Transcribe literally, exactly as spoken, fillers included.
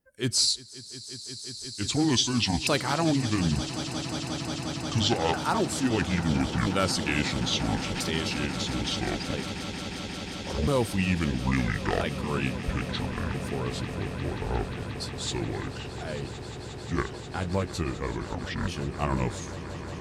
It's it's it's it's it's it's one of those things where it's like I don't even because I, I don't feel like even with the investigations or stations and stuff, like I don't know if we even really got a great picture for us of what happens. So like, I yeah, I'd like to have a conversation. I don't know if